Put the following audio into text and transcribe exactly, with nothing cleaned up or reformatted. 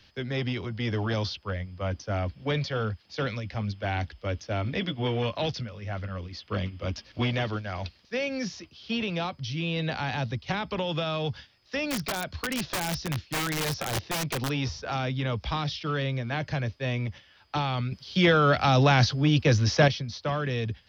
that maybe it would be the real spring. But uh, winter certainly comes back. But uh, maybe we'll ultimately have an early spring, but we never know. Things heating up, Gene, uh, at the Capitol, though. Things got pretty fast and furious, I think, at least, uh, you know, posturing and that kind of thing um, here uh, last week as the session started.